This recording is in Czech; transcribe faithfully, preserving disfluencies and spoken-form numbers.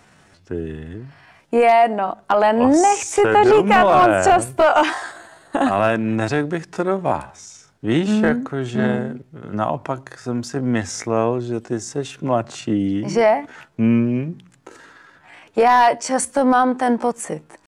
Ty? Je, no, ale o nechci to říkat moc často. Ale neřekl bych to do vás. Víš, mm. jakože mm. naopak jsem si myslel, že ty seš mladší. Že? Mm. Já často mám ten pocit.